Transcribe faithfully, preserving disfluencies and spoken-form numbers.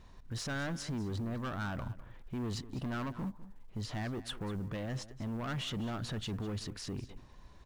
Besides, he was never idle. He was economical, his habits were the best, and why should not such a boy succeed?